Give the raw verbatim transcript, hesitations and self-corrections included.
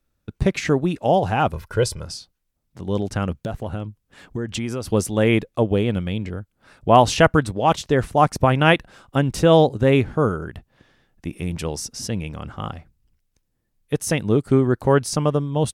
the picture we all have of Christmas, the little town of Bethlehem, where Jesus was laid away in a manger, while shepherds watched their flocks by night until they heard the angels singing on high. It's Saint Luke who records some of the most